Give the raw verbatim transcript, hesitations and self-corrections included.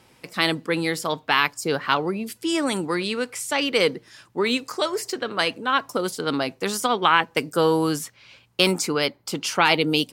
kind of bring yourself back to how were you feeling? Were you excited? Were you close to the mic? Not close to the mic. There's just a lot that goes into it to try to make